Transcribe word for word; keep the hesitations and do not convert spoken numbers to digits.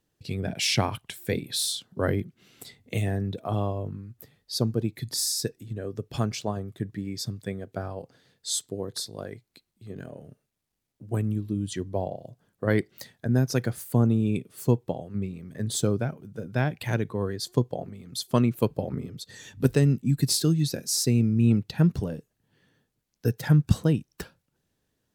making that shocked face, right? And um, somebody could say, you know, the punchline could be something about sports like, you know, when you lose your ball, right? And that's like a funny football meme. And so that that category is football memes, funny football memes. But then you could still use that same meme template, the template,